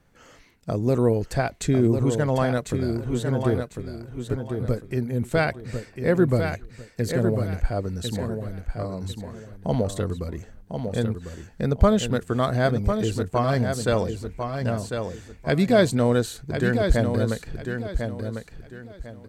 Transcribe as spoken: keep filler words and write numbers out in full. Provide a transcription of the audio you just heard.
a literal tattoo. A literal who's going to line up for that? Who's going to line up for that? Who's going to do it? But in, in fact, but everybody in fact, is going to wind up having this mark. Um, almost everybody. Almost and, everybody. And the punishment and, for not having it is the buying and selling. Now, have you guys noticed that during the pandemic, during the pandemic, during the pandemic,